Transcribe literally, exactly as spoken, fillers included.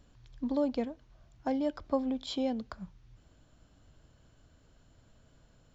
блогер олег павлюченко